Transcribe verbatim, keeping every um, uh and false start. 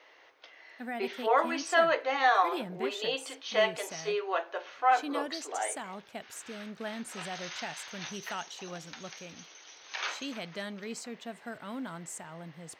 Eradicate Before we cancer. sew it down, we need to check and said. see what the front she looks like. She noticed Sal kept stealing glances at her chest when he thought she wasn't looking. She had done research of her own on Sal and his